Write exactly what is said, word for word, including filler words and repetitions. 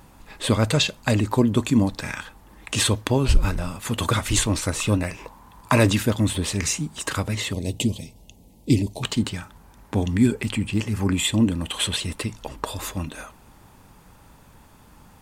se rattache à l'école documentaire, qui s'oppose à la photographie sensationnelle. À la différence de celle-ci, il travaille sur la durée et le quotidien pour mieux étudier l'évolution de notre société en profondeur.